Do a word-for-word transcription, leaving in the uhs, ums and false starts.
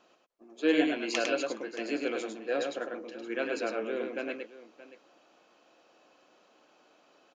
¿Cómo se deben analizar las competencias de los empleados para contribuir al desarrollo de un plan de